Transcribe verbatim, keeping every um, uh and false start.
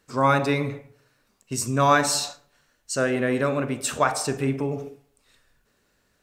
grinding. He's nice. So, you know, you don't want to be twats to people.